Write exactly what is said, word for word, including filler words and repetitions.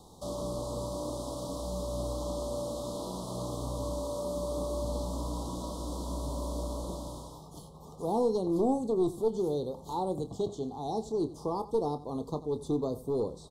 Rather than move the refrigerator out of the kitchen, I actually propped it up on a couple of two by fours.